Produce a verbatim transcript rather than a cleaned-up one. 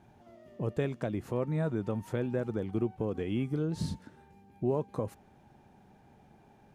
Hotel California de Don Felder del grupo The Eagles, Walk of